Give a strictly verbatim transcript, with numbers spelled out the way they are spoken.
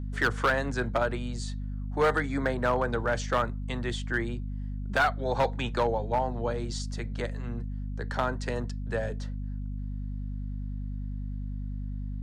if your friends and buddies, whoever you may know in the restaurant industry, that will help me go a long ways to getting the content that